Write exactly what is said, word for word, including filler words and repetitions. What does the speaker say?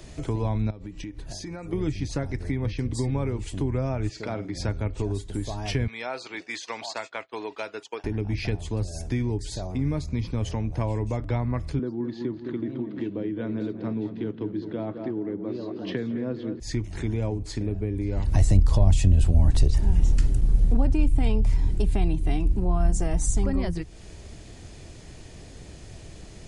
საქართველოს ამ ნაბიჯით. სინამდვილეში საკითხი იმაში მდგომარეობს, თუ რა არის კარგი საქართველოსთვის. ჩემი აზრით ის, რომ საქართველოს გადაწყვეტილების შეცვლას ცდილობს, იმას ნიშნავს, რომ მთავრობა გამართლებული სიფრთხილით უდგება ირანელებთან ურთიერთობის გააქტიურებას. ჩემი აზრით სიფრთხილე აუცილებელია. I think caution is warranted. What do you think, if anything, was a single